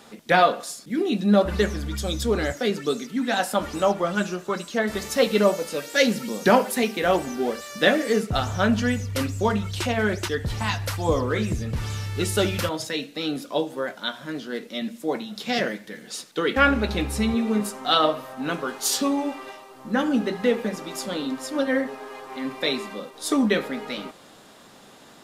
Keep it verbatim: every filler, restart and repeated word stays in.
Dogs, you need to know the difference between Twitter and Facebook. If you got something over one hundred forty characters, take it over to Facebook. Don't take it overboard. There is a one hundred forty character cap for a reason. It's so you don't say things over one hundred forty characters. Three, kind of a continuance of number two, knowing the difference between Twitter and Facebook. Two different things.